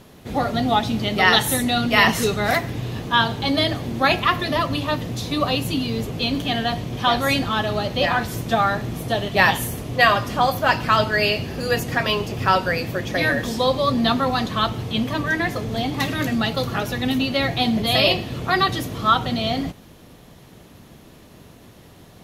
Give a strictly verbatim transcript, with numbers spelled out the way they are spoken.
Portland, Washington, yes. the lesser known yes. Vancouver. Um, and then right after that, we have two I C Us in Canada, Calgary yes. and Ottawa. They yeah. are star-studded yes. events. Now, tell us about Calgary. Who is coming to Calgary for trainers? Your global number one top income earners, Lynn Hagedorn and Michael Kraus, are going to be there, and Insane. they are not just popping in.